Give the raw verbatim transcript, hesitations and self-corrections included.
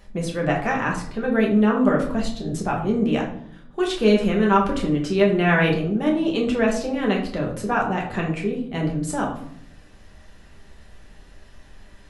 Miss Rebecca asked him a great number of questions about India, which gave him an opportunity of narrating many interesting anecdotes about that country and himself.